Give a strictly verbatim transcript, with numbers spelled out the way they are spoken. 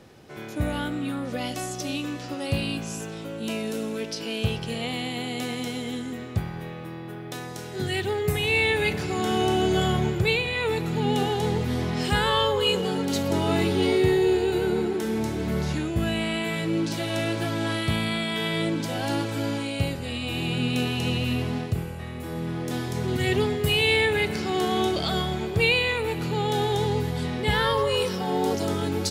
From your resting place you were taken. Little miracle, oh miracle, how we looked for you to enter the land of the living. Little miracle, oh miracle, now we hold on